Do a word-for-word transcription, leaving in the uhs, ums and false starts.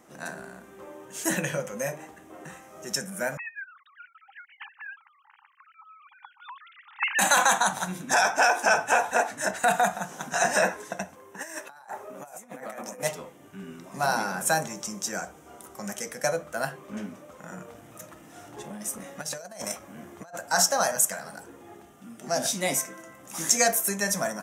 あーなるほどね。じゃあちょっと残念まあさんじゅういちにちはこんな結果かだったな。うん、うん、しょうがないですね。まあしょうがないね、うん、また明日もありますから。まだまだしないですけどいちがつついたちもあります。